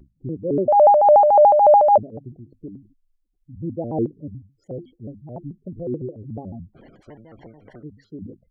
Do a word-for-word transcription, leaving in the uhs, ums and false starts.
divide and such and happy completely of mind, and never exceeded.